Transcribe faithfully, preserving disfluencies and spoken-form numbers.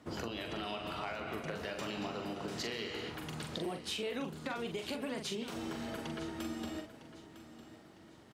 তুমি এখন আমার খারাপ রূপটা দেখোনি মাধব মুখুজ্জে? তোমার যে রূপটা আমি দেখে ফেলেছি